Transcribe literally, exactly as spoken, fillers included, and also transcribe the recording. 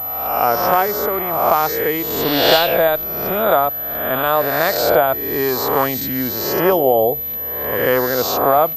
uh, trisodium phosphate, so we've got that tuned up, and now the next step is going to use a steel wool. Okay, we're going to scrub